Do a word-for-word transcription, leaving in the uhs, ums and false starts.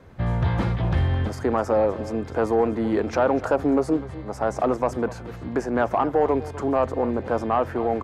Drehmeister sind Personen, die Entscheidungen treffen müssen. Das heißt, alles, was mit ein bisschen mehr Verantwortung zu tun hat und mit Personalführung,